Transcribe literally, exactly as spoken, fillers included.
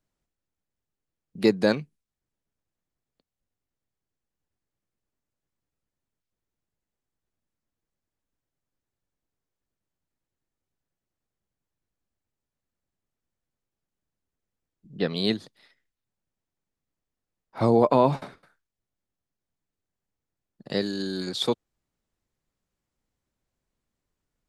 جدا. جميل. هو اه الصوت